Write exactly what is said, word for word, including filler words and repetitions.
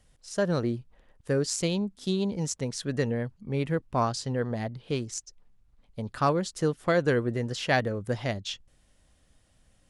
Suddenly, those same keen instincts within her made her pause in her mad haste, and cower still farther within the shadow of the hedge.